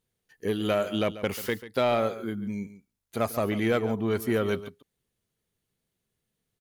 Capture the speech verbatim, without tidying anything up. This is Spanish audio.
la, la perfecta trazabilidad, como tú decías, de